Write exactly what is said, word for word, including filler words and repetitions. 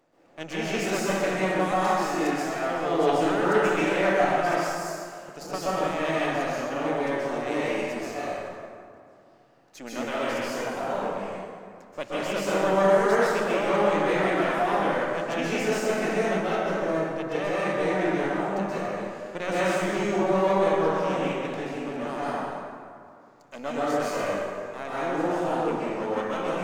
And Jesus looked at him with foxes and holes and birds of the air have nests, but the Son of Man has nowhere to lay his head. To another he said, follow me. But he said, Lord, first let me go and bury my father. And Jesus said to him, let the dead bury their own dead. But as for you, go and proclaim the kingdom of God. Another said, I will follow you, Lord, but let me